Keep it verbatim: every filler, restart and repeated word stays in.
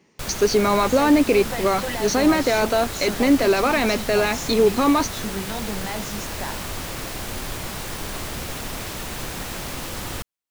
Vastasime oma plaane kirikuga ja saime teada, et nendele varemetele ihub hammast